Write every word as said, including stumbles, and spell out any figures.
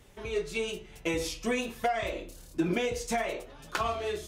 Me a G and Street Fame, the mixtape coming.